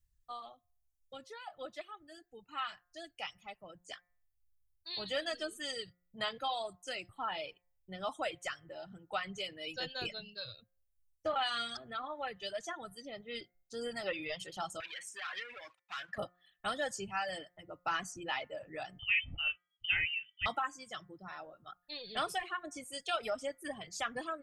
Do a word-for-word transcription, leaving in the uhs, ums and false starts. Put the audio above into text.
呃，我觉得我觉得他们就是不怕，就是敢开口讲。嗯、我觉得那就是能够最快能够会讲的很关键的一个点。真的真的。对啊，然后我也觉得，像我之前去就是那个语言学校的时候也是啊，就是有团课，然后就有其他的那个巴西来的人，然后巴西讲葡萄牙文嘛，嗯嗯，然后所以他们其实就有些字很像，可是他们